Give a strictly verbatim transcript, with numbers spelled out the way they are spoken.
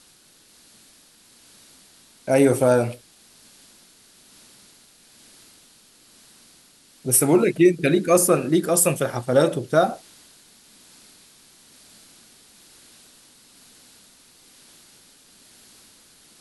ايوه فعلا. بس بقول لك ايه، انت ليك اصلا ليك اصلا في الحفلات وبتاع.